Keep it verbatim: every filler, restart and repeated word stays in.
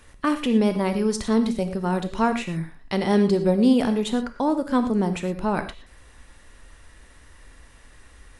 After midnight, it was time to think of our departure, and M. de Bernis undertook all the complimentary part.